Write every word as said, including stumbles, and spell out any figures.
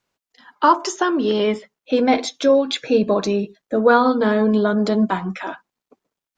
After some years, he met George Peabody, the well-known London banker.